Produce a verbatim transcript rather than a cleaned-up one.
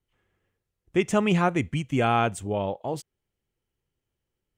They tell me how they beat the odds while also